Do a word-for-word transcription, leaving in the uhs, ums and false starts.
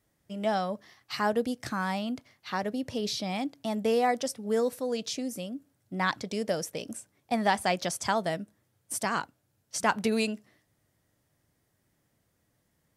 They know how to be kind, how to be patient, and they are just willfully choosing not to do those things. And thus I just tell them, stop. Stop doing